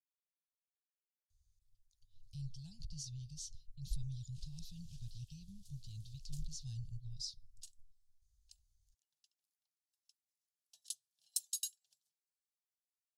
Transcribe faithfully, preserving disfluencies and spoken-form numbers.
Entlang des Weges informieren Tafeln über die Reben und die Entwicklung des Weinanbaus.